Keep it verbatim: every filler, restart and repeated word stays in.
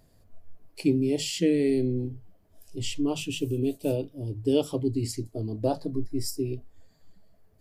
כי אם יש, יש משהו שבאמת הדרך הבודהיסטית והמבט הבודהיסטי